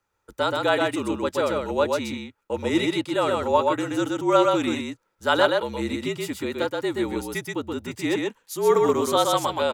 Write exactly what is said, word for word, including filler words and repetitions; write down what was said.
सतत गाडी चलोवपाच्या अणभवाची अमेरिकेंतल्या अणभवाकडेन जर तुळा करीत जाल्यार अमेरिकेंत शिकयतात ते वेवस्थीत पद्दतीचेर चड भरवंसो आसा म्हाका.